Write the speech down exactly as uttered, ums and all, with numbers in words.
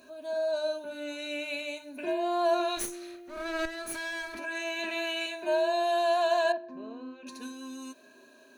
The wind blows, isn't really matter to